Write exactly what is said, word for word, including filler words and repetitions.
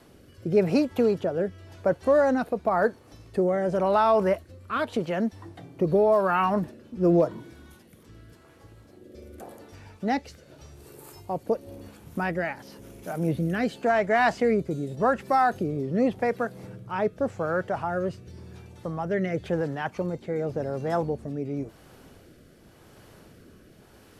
to give heat to each other, but far enough apart to whereas it allow the oxygen to go around the wood. Next, I'll put my grass. I'm using nice dry grass here. You could use birch bark, you could use newspaper. I prefer to harvest from Mother Nature the natural materials that are available for me to use.